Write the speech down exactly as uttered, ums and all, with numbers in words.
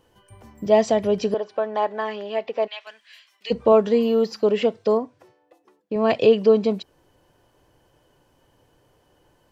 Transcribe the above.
जास्त साठवायची गरज पडणार नाही. ह्या ठिकाणी आपण दूध पावडर यूज करू शकतो किंवा एक दोन चमचे